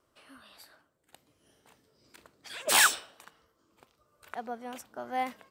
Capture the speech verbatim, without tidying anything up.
Obowiązkowe